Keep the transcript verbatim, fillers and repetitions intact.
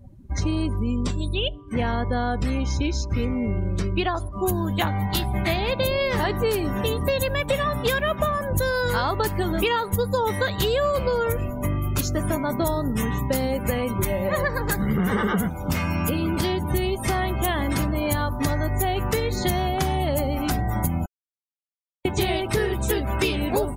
Çizik ya da bir şişkinlik. Biraz kucak isterim. Hadi. Dizlerime biraz yara bandı. Al bakalım. Biraz buz olsa iyi olur. İşte sana donmuş bezelye. İncitirsen kendini yapmalı tek bir şey. Gece küçük bir buz